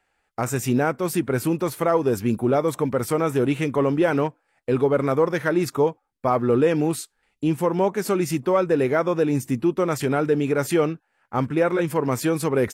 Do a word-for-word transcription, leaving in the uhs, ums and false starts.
asesinatos y presuntos fraudes vinculados con personas de origen colombiano, el gobernador de Jalisco, Pablo Lemus, informó que solicitó al delegado del Instituto Nacional de Migración ampliar la información sobre